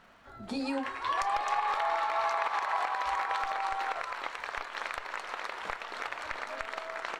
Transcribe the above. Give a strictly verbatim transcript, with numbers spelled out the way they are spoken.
Guillaume.